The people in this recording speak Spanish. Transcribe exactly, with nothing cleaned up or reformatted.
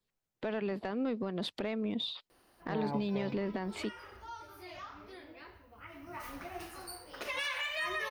pero les dan muy buenos premios. A los Ah, ok. niños les dan sí.